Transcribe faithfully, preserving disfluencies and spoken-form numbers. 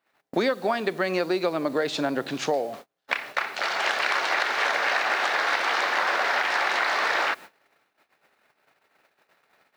We are going to bring illegal immigration under control.